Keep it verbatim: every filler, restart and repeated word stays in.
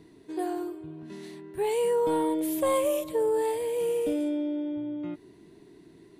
Low, pray you won't fade away.